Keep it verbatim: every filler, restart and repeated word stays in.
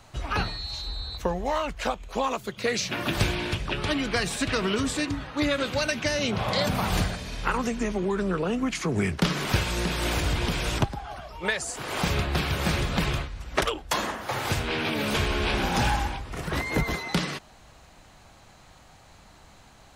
For World Cup qualification. Are you guys sick of losing? We haven't won a game ever. I don't think they have a word in their language for win. Miss.